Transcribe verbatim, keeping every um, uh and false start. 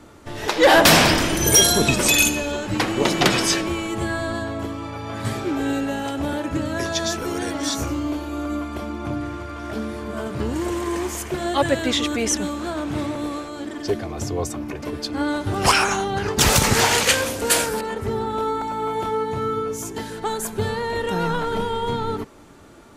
Господице, Господице. Сейчас вернемся. Опять пишешь письма? Čekam vas u osam pred kućom.